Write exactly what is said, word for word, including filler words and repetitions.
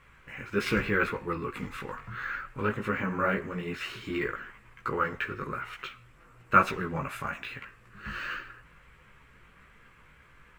If this right here is what we're looking for. We're looking for him right when he's here, going to the left. That's what we want to find here.